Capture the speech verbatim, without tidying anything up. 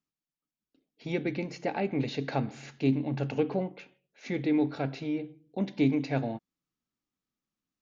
Hier beginnt der eigentliche Kampf gegen Unterdrückung, für Demokratie und gegen Terror.